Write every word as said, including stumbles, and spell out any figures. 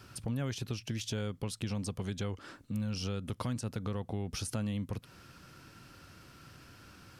Wspomniałeś się, to rzeczywiście polski rząd zapowiedział, że do końca tego roku przestanie import